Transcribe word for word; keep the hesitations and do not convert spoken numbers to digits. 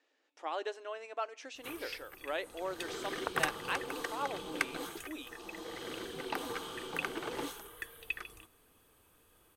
probably doesn't know anything about nutrition either, sure. right? Or there's something that I can probably tweak